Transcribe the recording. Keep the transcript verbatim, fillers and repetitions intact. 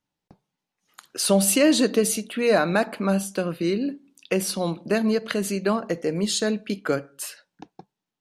Son siège était situé à McMasterville et son dernier président était Michel Picotte.